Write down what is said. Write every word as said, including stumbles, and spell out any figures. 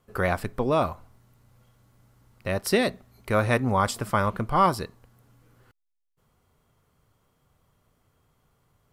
graphic below. That's it. Go ahead and watch the final composite.